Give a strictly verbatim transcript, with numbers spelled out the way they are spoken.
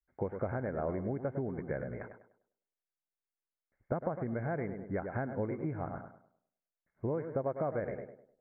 koska hänellä oli muita suunnitelmia. Tapasimme Harryn ja hän oli ihana. Loistava kaveri.